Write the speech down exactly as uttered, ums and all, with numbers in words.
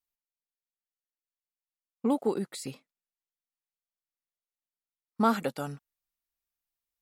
Luku yksi. Mahdoton.